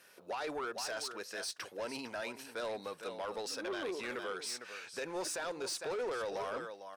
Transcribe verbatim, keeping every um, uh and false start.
why we're obsessed with this twenty-ninth film of the Marvel Cinematic Universe. Then we'll sound the spoiler alarm